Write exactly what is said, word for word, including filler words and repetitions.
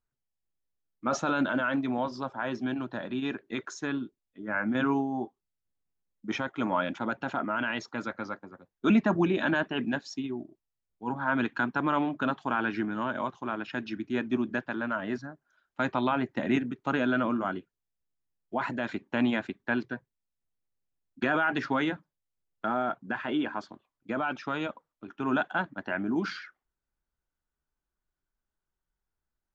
مثلا انا عندي موظف عايز منه تقرير اكسل يعمله بشكل معين، فبتفق معاه انا عايز كذا كذا كذا كذا. يقول لي طب وليه انا اتعب نفسي و... واروح اعمل الكلام؟ طب ما انا ممكن ادخل على جيميناي او ادخل على شات جي بي تي، اديله الداتا اللي انا عايزها فيطلع لي التقرير بالطريقه اللي انا اقول له عليها. واحده في الثانيه في الثالثه. جاء بعد شويه، ده ده حقيقي حصل، جاء بعد شويه قلت له لا ما تعملوش